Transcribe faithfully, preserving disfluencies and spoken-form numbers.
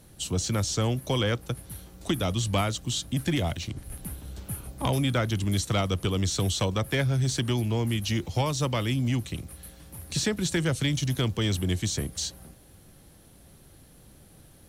vacinação, coleta, cuidados básicos e triagem. A unidade administrada pela Missão Sal da Terra recebeu o nome de Rosa Baleia Milken, que sempre esteve à frente de campanhas beneficentes.